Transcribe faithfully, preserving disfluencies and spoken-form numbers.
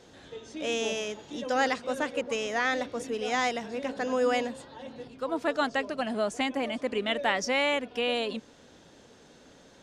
eh, y todas las cosas que te dan, las posibilidades, las becas están muy buenas. ¿Y cómo fue el contacto con los docentes en este primer taller? ¿Qué